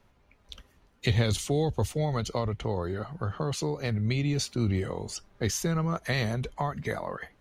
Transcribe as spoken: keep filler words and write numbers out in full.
It has four performance auditoria, rehearsal and media studios, a cinema and art gallery.